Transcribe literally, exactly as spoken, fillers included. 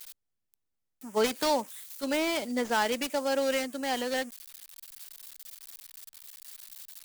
वही तो। तुम्हें नज़ारे भी कवर हो रहे हैं, तुम्हें अलग अलग